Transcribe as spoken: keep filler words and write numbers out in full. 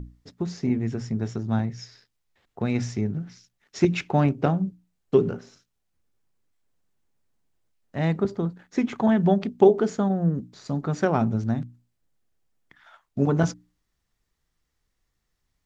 possíveis, assim, dessas mais conhecidas. Sitcom, então, todas. É gostoso. Sitcom é bom que poucas são, são canceladas, né? Uma das.